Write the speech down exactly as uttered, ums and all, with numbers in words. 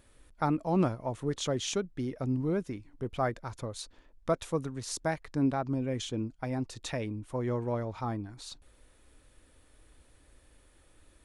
"An honour of which I should be unworthy," replied Athos, "but for the respect and admiration I entertain for your Royal Highness."